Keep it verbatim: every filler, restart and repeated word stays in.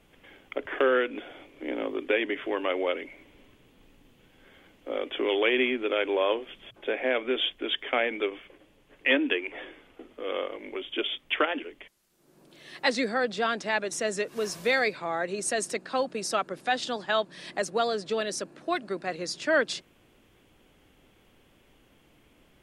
occurred, you know, the day before my wedding. Uh, to a lady that I loved, to have this, this kind of ending uh, was just tragic. As you heard, John Tabbitt says it was very hard. He says to cope, he sought professional help as well as join a support group at his church.